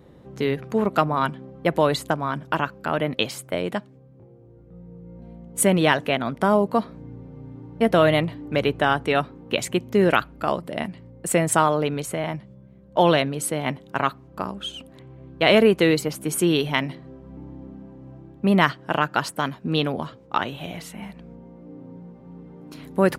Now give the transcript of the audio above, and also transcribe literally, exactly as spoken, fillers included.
purkamaan ja poistamaan rakkauden esteitä. Sen jälkeen on tauko ja toinen meditaatio keskittyy rakkauteen, sen sallimiseen, olemiseen, rakkaus. Ja erityisesti siihen minä rakastan minua aiheeseen. Voit